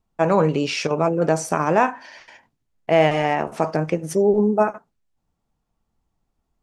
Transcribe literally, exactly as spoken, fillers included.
non liscio, ballo da sala, eh, ho fatto anche Zumba.